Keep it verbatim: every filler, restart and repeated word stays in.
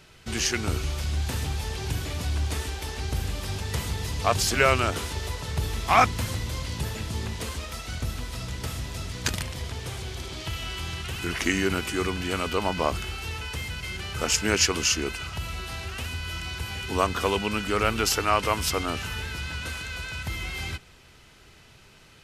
düşünür. At silahını. At! Ülkeyi yönetiyorum diyen adama bak. Kaçmaya çalışıyordu. Ulan kalıbını gören de seni adam sanır.